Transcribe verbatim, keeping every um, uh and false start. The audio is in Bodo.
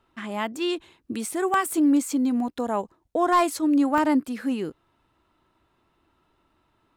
हाया दि बिसोर वाशिं मेसिननि मटराव अराय समनि वारेन्टि होयो।